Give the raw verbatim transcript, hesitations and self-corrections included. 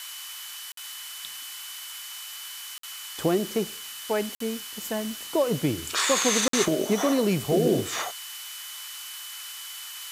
twenty? twenty percent. It's got to be. You're going to leave holes.